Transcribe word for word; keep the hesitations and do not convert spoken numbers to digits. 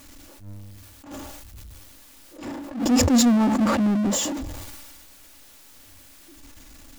Каких ты животных любишь?